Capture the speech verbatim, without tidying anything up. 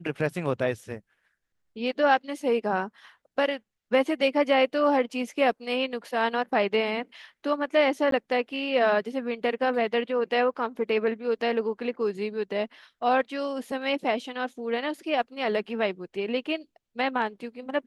Refreshing होता है इससे। ये तो आपने सही कहा, पर वैसे देखा जाए तो हर चीज के अपने ही नुकसान और फायदे हैं। तो मतलब ऐसा लगता है कि अ, जैसे विंटर का वेदर जो होता है वो कंफर्टेबल भी होता है, लोगों के लिए कोजी भी होता है, और जो उस समय फैशन और फूड है ना उसकी अपनी अलग ही वाइब होती है। लेकिन मैं मानती हूँ कि मतलब